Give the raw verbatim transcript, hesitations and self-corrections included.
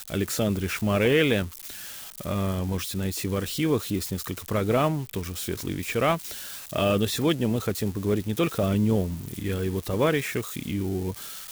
Александре Шмарелле. Можете найти в архивах, есть несколько программ, тоже в светлые вечера. Но сегодня мы хотим поговорить не только о нем, и о его товарищах, и о